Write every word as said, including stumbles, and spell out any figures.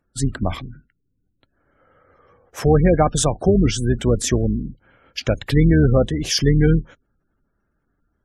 Musik machen. Vorher gab es auch komische Situationen. Statt Klingel hörte ich Schlingel